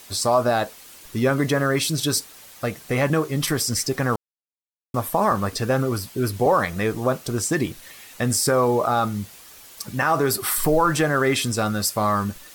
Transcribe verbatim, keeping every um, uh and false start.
saw that the younger generations just, like, they had no interest in sticking around on the farm. Like, to them, it was it was boring. They went to the city. And so um, now there's four generations on this farm.